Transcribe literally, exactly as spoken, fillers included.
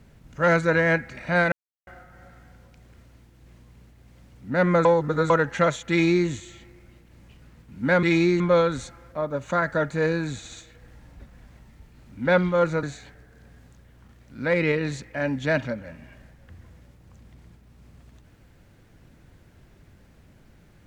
President Hanna, members of the Board of Trustees, members of the faculties, members of the ladies and gentlemen.